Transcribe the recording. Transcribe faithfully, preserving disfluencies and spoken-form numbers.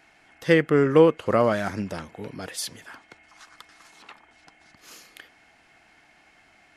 테이블로 돌아와야 한다고 말했습니다.